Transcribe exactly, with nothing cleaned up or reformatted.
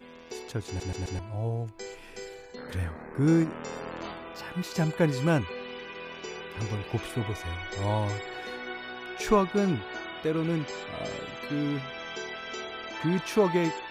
스쳐지는 어 그래요. 그 잠시 잠깐이지만 한번 곱씹어 보세요. 어, 추억은 때로는 어, 그, 그 추억의